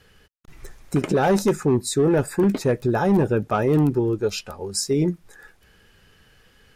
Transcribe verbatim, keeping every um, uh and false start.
Die gleiche Funktion erfüllt der kleinere Baienburger Stausee.